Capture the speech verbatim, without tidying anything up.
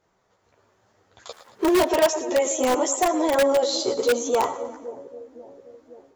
Мы просто друзья, мы самые лучшие друзья.